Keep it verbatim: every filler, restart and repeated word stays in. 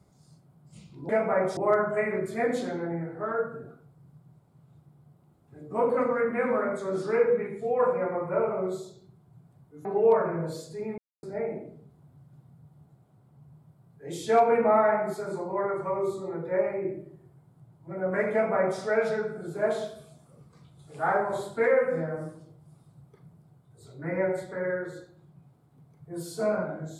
The Lord paid attention and he heard them. The book of remembrance was written before him of those who the Lord and esteem his name. They shall be mine, says the Lord of hosts, in the day when I make up my treasured possession, and I will spare them as a man spares his son.